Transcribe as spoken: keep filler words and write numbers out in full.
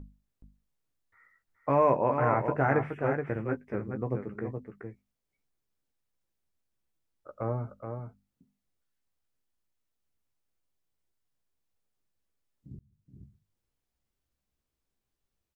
اه اه انا على فكره عارف شويه كلمات باللغه التركيه. اه